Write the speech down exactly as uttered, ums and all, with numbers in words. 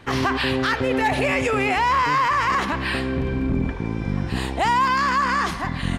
I need to hear you, yeah.